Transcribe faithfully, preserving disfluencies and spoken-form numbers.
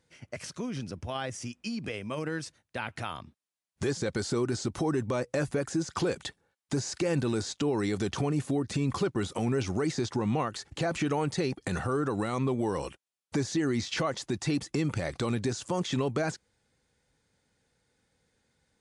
Exclusions apply. See ebay motors dot com. This episode is supported by F X's Clipped, the scandalous story of the twenty fourteen Clippers owner's racist remarks captured on tape and heard around the world. The series charts the tape's impact on a dysfunctional basketball